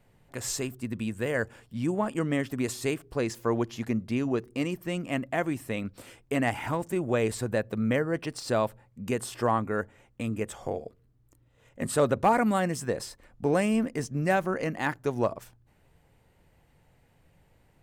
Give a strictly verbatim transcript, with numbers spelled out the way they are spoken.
a safety to be there. You want your marriage to be a safe place for which you can deal with anything and everything in a healthy way so that the marriage itself gets stronger and gets whole. And so the bottom line is this: blame is never an act of love.